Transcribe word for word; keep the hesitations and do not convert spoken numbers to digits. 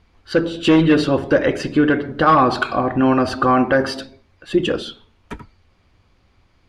Such changes of the executed task are known as context switches.